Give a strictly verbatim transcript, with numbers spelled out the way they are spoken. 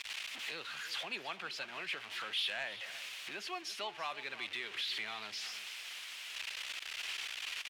Ew, twenty-one percent ownership of First J. Dude, this one's still probably going to be duped, to be honest.